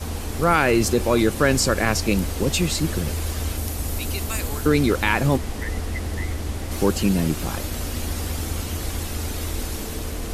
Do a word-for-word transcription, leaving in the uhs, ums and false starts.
Surprised if all your friends start asking, what's your secret? Begin by ordering your at-home fourteen ninety-five.